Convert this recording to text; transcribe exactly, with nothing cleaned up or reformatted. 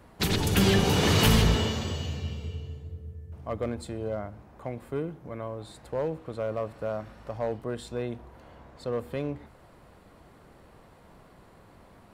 I got into uh, Kung Fu when I was twelve because I loved uh, the whole Bruce Lee sort of thing.